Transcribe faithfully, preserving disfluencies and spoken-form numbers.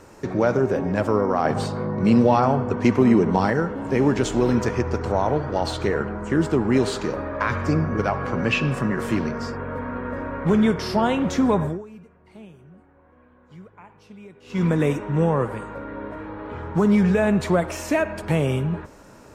Weather that never arrives. Meanwhile, the people you admire, they were just willing to hit the throttle while scared. Here's the real skill: acting without permission from your feelings. When you're trying to avoid pain, you actually accumulate more of it. When you learn to accept pain,